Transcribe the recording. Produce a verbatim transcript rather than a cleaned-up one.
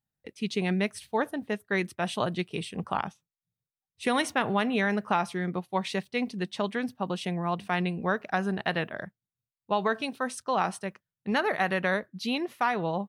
teaching a mixed fourth and fifth grade special education class. She only spent one year in the classroom before shifting to the children's publishing world, finding work as an editor. While working for Scholastic, another editor, Jean Feiwel,